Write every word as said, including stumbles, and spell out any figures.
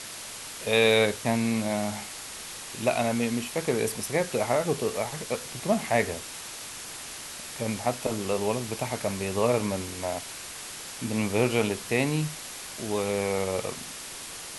آه كان آه لا انا م- مش فاكر الاسم، بس كانت حاجه تلتمية حاجه. كان حتى ال- الولد بتاعها كان بيتغير من من فيرجن للتاني، و